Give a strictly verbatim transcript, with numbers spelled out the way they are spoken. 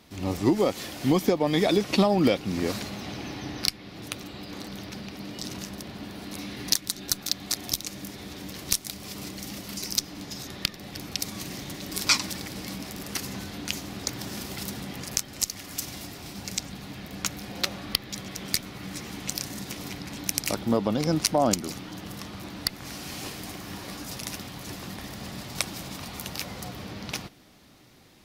Na super. Du musst ja aber nicht alles klauen lassen hier. Packen wir aber nicht ins Bein, du.